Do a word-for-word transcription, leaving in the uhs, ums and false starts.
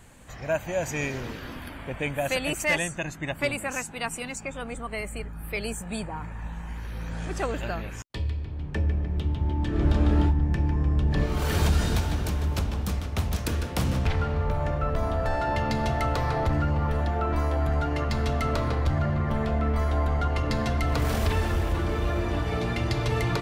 Gracias y que tengas felices, excelente respiración. Felices respiraciones, que es lo mismo que decir feliz vida. Mucho gusto. Gracias.